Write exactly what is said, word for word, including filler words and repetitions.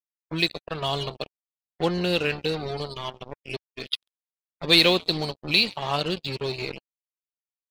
புள்ளிக்கு அப்புறம் நாலு நம்பர் ஒன்று ரெண்டு மூணு நாலு நம்பர் புள்ளி புள்ளி வச்சு அப்போ இருபத்தி மூணு புள்ளி ஆறு ஜீரோ ஏழு